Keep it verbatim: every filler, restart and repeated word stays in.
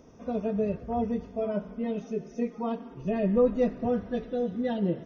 To, żeby stworzyć po raz pierwszy przykład, że ludzie w Polsce chcą zmiany.